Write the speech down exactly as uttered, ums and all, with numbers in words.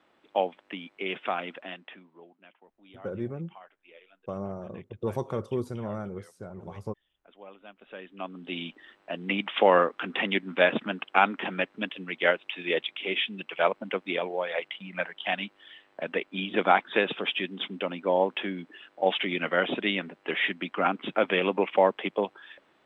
of the إيه خمسة and two road network. We are the تقريبا only part of the island that is not connected فكنت by بفكر roads, أدخل so we السينما are يعني aware بس of يعني ما حصل. as well as emphasizing on the uh, need for continued investment and commitment in regards to the education, the development of the L Y I T in Letterkenny, uh, the ease of access for students from Donegal to Ulster University, and that there should be grants available for people